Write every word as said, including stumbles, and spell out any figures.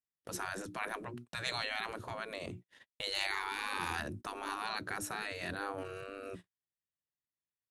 pues a veces, por ejemplo, te digo, yo era muy joven y, y llegaba tomado a la casa y era un